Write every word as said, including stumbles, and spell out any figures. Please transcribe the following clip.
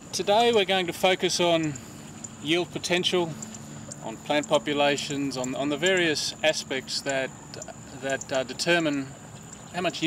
Today we're going to focus on yield potential, on plant populations, on, on the various aspects that, that uh, determine how much